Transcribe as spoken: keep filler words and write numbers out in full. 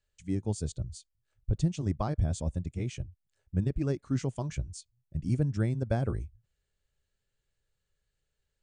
vehicle systems, potentially bypass authentication, manipulate crucial functions, and even drain the battery.